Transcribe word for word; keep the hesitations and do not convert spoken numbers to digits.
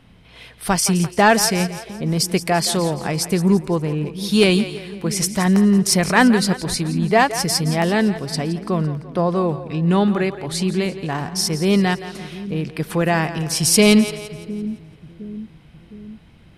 facilitarse, en este caso a este grupo del G I E I, pues están cerrando esa posibilidad, se señalan pues ahí con todo el nombre posible, la Sedena, el que fuera el CISEN,